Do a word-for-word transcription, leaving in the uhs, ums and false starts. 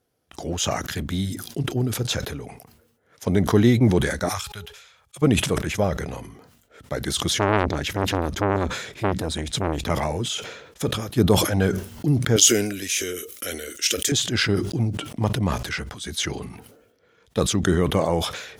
Große Akribie und ohne Verzettelung. Von den Kollegen wurde er geachtet, aber nicht wirklich wahrgenommen. Bei Diskussionen gleich welcher Natur hielt er sich zwar nicht heraus, vertrat jedoch eine unpersönliche, eine statistische und mathematische Position. Dazu gehörte auch,